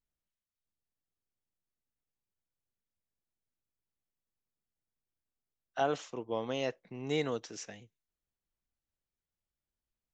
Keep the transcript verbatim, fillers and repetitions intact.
ألف ربعمية اتنين وتسعين.